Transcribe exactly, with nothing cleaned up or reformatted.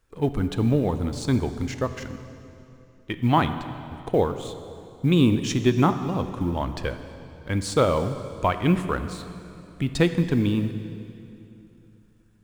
open to more than a single construction. It might, of course, mean she did not love Kulonte, and so, by inference, be taken to mean